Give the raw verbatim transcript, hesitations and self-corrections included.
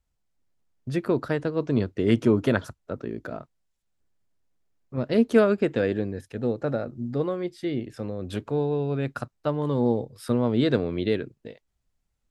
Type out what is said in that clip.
塾を変えたことによって影響を受けなかったというか、まあ、影響は受けてはいるんですけど、ただ、どのみち、その受講で買ったものをそのまま家でも見れるんで、